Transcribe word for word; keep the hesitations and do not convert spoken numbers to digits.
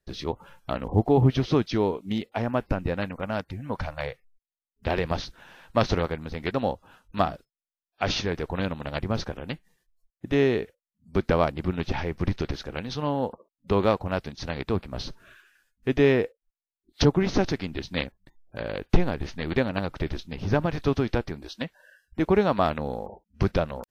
ですよ。あの、歩行補助装置を見誤ったんではないのかなというふうにも考えられます。まあ、それはわかりませんけども、まあ、アシュライではこのようなものがありますからね。で、ブッダは二分の一ハイブリッドですからね、その動画をこの後につなげておきます。で、直立した時にですね、えー、手がですね、腕が長くてですね、膝まで届いたっていうんですね。で、これがまあ、あの、ブッダの